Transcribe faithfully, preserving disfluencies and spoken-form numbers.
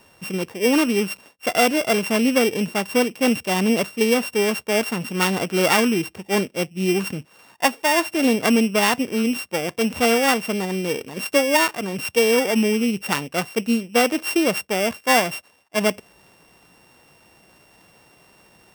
Så med coronavirus, så er det altså alligevel en faktuel kendsgerning, at flere store sportsarrangementer er blevet aflyst på grund af virusen. Og forestillingen om en verden uden sport, den kræver altså nogle, nogle store og nogle skæve og modige tanker. Fordi hvad betyder sport for os, og hvad